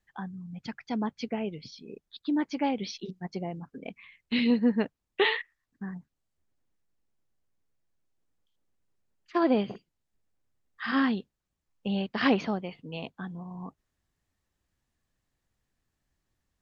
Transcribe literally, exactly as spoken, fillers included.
あの、めちゃくちゃ間違えるし、聞き間違えるし、言い間違えますね。はい。そうです。はい。えっと、はい、そうですね。あの、